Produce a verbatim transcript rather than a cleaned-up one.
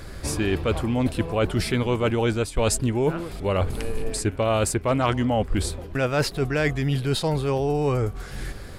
C'est pas tout le monde qui pourrait toucher une revalorisation à ce niveau. Voilà, c'est pas, c'est pas un argument en plus. La vaste blague des mille deux cents euros, euh,